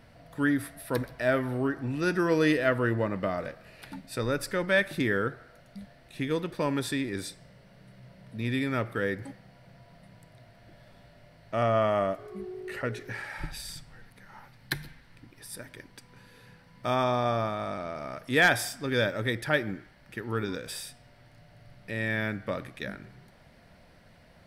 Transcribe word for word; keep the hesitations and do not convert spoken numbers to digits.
grief from every, literally everyone about it. So let's go back here. Kegel Diplomacy is needing an upgrade. Uh, Kaj swear to God. Give me a second. Uh, yes, look at that. Okay, Titan, get rid of this. And bug again.